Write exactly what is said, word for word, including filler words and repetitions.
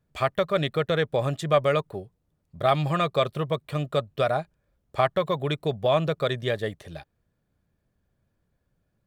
ଫାଟକ ନିକଟରେ ପହଞ୍ଚିବା ବେଳକୁ ବ୍ରାହ୍ମଣ କର୍ତ୍ତୃପକ୍ଷଙ୍କ ଦ୍ୱାରା ଫାଟକଗୁଡ଼ିକୁ ବନ୍ଦ କରିଦିଆଯାଇଥିଲା ।